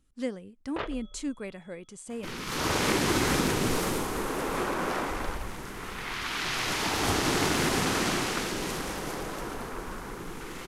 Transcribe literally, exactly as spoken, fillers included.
Lily, don't be in too great a hurry to say anything.